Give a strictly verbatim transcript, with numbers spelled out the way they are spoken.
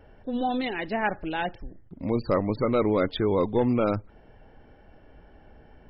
hukumomin a jihar Plateau. Mun samu sanarwa cewa gwamna